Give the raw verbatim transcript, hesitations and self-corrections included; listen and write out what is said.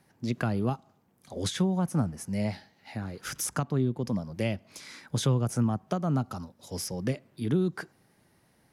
次回はお正月なんですね。はい、ふつかということなので、お正月真っ只中の放送でゆるーく